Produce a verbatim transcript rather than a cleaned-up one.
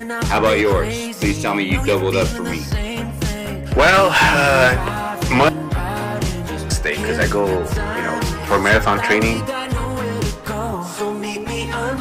How about yours? Please tell me you doubled up for me. Well, uh, my mistake because I go, you know, for marathon training.